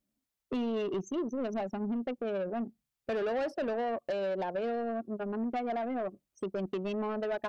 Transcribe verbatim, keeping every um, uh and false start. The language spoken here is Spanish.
Y, y sí, sí, o sea, son gente que, bueno, pero luego eso, luego eh, la veo, normalmente a ella la veo, si coincidimos de vacaciones,